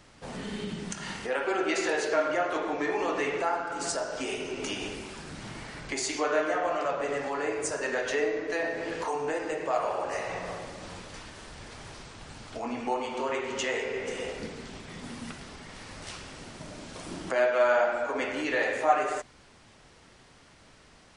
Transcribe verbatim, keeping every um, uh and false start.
Era quello di essere scambiato come uno dei tanti sapienti che si guadagnavano la benevolenza della gente con belle parole, un imbonitore di gente, per, come dire, fare